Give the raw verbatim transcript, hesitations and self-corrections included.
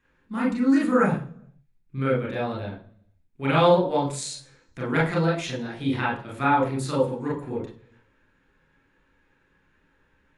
"My deliverer!" murmured Eleanor, when all at once the recollection that he had avowed himself at Rookwood